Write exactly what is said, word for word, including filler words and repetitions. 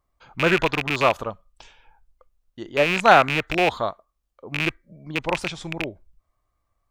Мэви подрублю завтра. Я, я не знаю, мне плохо. Мне, мне просто сейчас умру.